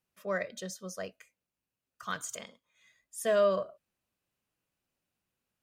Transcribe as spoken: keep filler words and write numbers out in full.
before it just was like constant. So